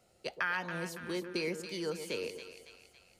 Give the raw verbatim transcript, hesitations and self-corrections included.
honest with their skill set.